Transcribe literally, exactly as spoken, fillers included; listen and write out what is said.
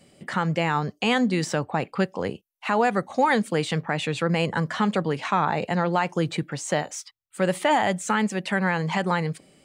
come down and do so quite quickly. However, core inflation pressures remain uncomfortably high and are likely to persist. For the Fed, signs of a turnaround in headline inflation